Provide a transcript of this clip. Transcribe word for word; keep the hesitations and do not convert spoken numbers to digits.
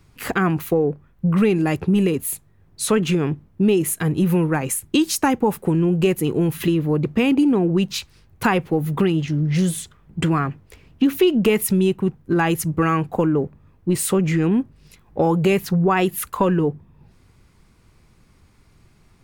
am for grain like millet, sorghum, maize, and even rice. Each type of kunu gets its own flavor depending on which type of grain you use do am. You fit get milk with light brown color with sorghum, or get white color